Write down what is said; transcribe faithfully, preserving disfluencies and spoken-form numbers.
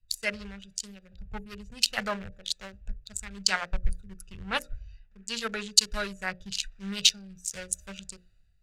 czasami możecie, nie wiem, to powiedzieć nieświadomie też, to tak czasami działa po prostu ludzki umysł. Gdzieś obejrzycie to i za jakiś miesiąc stworzycie